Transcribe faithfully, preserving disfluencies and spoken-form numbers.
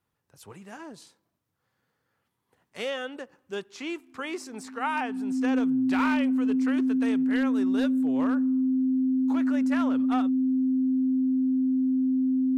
That's what he does. And the chief priests and scribes, instead of dying for the truth that they apparently live for, quickly tell him, uh,